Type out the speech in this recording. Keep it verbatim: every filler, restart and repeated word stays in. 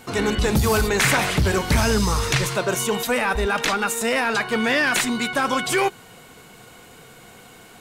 Que no entendió el mensaje, pero calma. Esta versión fea de la panacea, la que me has invitado yo.